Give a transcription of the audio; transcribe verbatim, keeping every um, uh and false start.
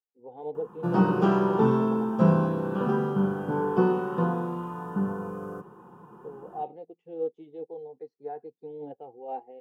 वो हम अगर तीन तो आपने कुछ चीज़ों को नोटिस किया कि क्यों ऐसा हुआ है?